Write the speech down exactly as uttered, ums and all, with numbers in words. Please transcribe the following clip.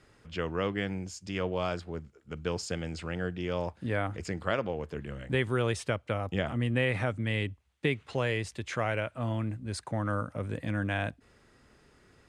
Joe Rogan's deal was with the Bill Simmons Ringer deal. Yeah. It's incredible what they're doing. They've really stepped up. Yeah. I mean, they have made big plays to try to own this corner of the internet.